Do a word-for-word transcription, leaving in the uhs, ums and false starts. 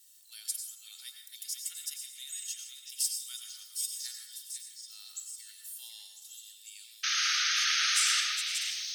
last one, but I, I guess I kind of take advantage of the decent weather while we still have it uh, here in the fall in the um,